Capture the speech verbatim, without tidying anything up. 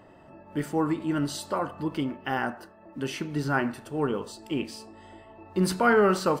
before we even start looking at the ship design tutorials is inspire yourself